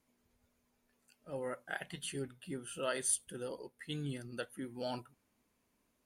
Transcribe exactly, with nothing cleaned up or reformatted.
Our attitude gives rise to the opinion that we want more.